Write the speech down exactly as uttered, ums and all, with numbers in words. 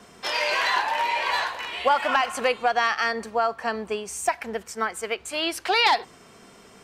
Welcome back to Big Brother and welcome the second of tonight's evictees, Cleo.